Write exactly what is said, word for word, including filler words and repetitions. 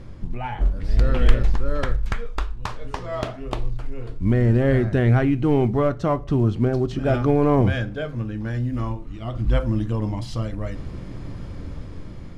Black. Yes, sir. Yes, sir. Yes, sir. Man, everything. How you doing, bro? Talk to us, man. What you man, got going on? Man, definitely, man. You know, y'all can definitely go to my site right